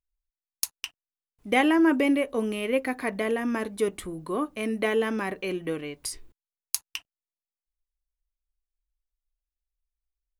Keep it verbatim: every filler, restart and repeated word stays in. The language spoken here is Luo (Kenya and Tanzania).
Dala ma bende ong'ere kaka dala mar jotugo en dala mar Eldoret.